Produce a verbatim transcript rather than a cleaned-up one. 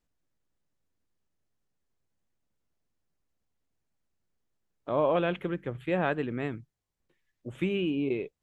اه اه، العيال كبرت كان فيها عادل امام. وفي